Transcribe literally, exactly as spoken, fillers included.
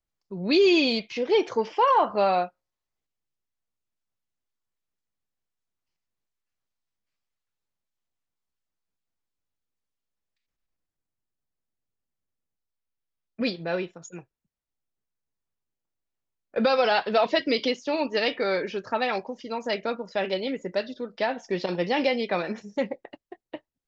Oui, purée, trop fort. Oui, bah oui, forcément. Bah voilà, bah en fait mes questions, on dirait que je travaille en confidence avec toi pour te faire gagner, mais c'est pas du tout le cas parce que j'aimerais bien gagner quand même.